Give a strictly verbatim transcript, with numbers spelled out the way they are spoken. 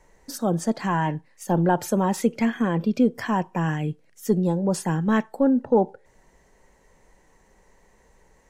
สอนสถานสำหรับสมาชิกทหารที่ถูกฆ่าตายซึ่งยังบ่สามารถค้นพบ